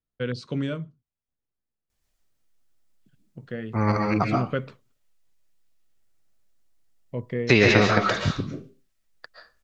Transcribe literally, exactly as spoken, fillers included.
Pero es comida. Ok. Mm, Es un no. objeto. Ok. Sí, es un objeto.